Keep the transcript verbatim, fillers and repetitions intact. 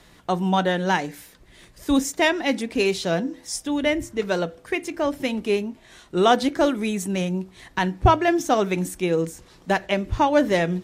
of modern life. Through STEM education, students develop critical thinking, logical reasoning, and problem-solving skills that empower them